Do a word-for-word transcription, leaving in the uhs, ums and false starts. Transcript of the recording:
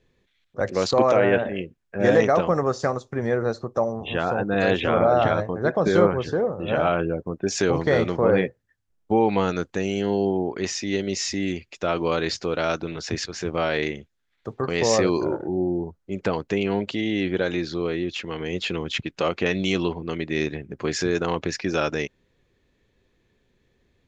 Igual escutar aí Backstora, né? assim. E é É, legal então. quando você é um dos primeiros a escutar um, um Já, som que vai né? Já, já estourar, né? Já aconteceu com aconteceu. Já, você? É? já, já Com aconteceu. Eu quem que não vou nem. foi? Pô, mano, tem o, esse M C que tá agora estourado. Não sei se você vai Tô por conhecer fora, cara. o, o... Então, tem um que viralizou aí ultimamente no TikTok. É Nilo o nome dele. Depois você dá uma pesquisada aí.